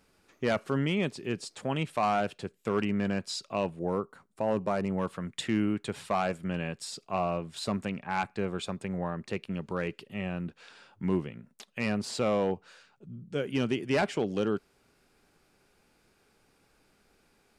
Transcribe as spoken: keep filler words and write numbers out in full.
Yeah, for me, it's it's twenty-five to thirty minutes of work, followed by anywhere from two to five minutes of something active or something where I'm taking a break and moving. And so, the you know the the actual literature